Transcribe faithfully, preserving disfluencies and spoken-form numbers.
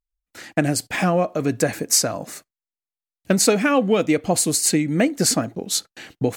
and has power over death itself. And so how were the apostles to make disciples? Well,